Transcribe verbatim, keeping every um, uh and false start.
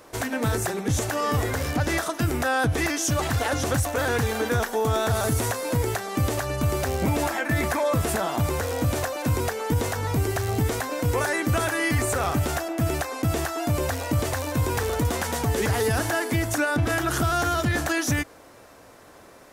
فين مازال مشتاق غادي يخدم ما فيش واحد عجبه سباني من اخوات نوح الريكوتا ابراهيم داريسا يحيى داكيتا من خارط يجي